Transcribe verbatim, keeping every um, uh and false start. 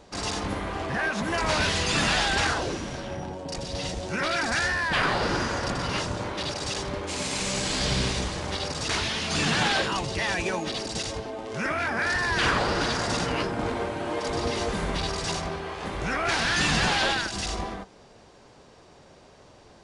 There's no how dare you!